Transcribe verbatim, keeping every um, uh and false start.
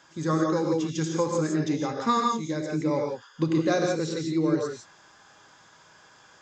his article, which he just posted on N J dot com, so you guys can go look at that, especially if you are